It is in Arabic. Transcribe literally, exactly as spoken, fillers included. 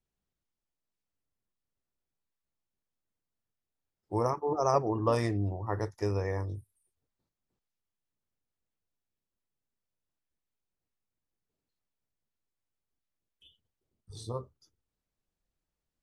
ولعبوا بقى ألعاب أونلاين وحاجات كده يعني. بالظبط.